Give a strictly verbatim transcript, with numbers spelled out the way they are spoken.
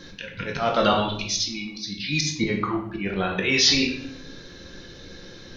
interpretata da moltissimi musicisti e gruppi irlandesi,